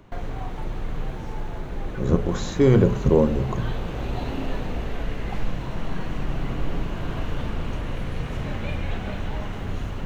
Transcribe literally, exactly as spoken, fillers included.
Запусти электронику.